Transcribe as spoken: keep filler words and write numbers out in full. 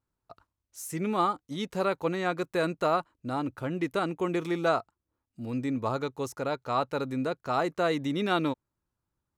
Cinema ಈ ಥರ ಕೊನೆಯಾಗತ್ತೆ ಅಂತ ನಾನ್ ಖಂಡಿತ ಅನ್ಕೊಂಡಿರ್ಲಿಲ್ಲ! ಮುಂದಿನ್ ಭಾಗಕ್ಕೋಸ್ಕರ ಕಾತರದಿಂದ ಕಾಯ್ತಾ ಇದೀನಿ ನಾನು.